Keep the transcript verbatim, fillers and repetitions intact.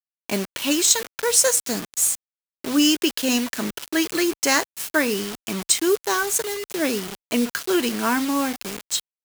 and patient persistence, we became completely debt-free in two thousand three, including our mortgage.